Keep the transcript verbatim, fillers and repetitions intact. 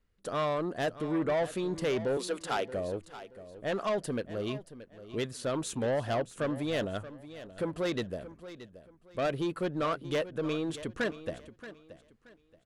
on at the Rudolphine tables of Tycho, and ultimately, with some small help from Vienna, completed them. But he could not get the means to print them.